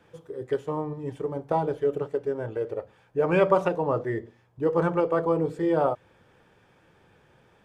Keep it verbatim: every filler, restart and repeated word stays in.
que son instrumentales y otros que tienen letras. Y a mí me pasa como a ti. Yo, por ejemplo, de Paco de Lucía,